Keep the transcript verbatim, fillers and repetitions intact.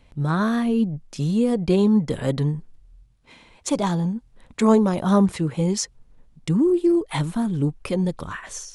"My dear Dame Durden," said Alan, drawing my arm through his, "do you ever look in the glass?"